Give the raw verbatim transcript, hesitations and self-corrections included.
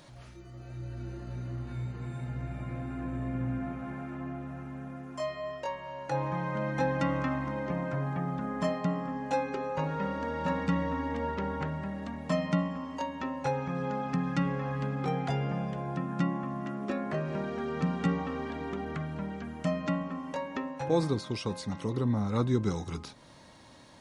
Pozdrav slušalcima programa Radio Beograd.